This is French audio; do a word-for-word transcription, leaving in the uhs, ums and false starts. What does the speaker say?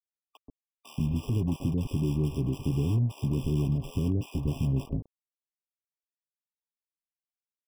Baissez la découverte des œuvres de Claudel, Gabriel Marcel et Jacques Maritain.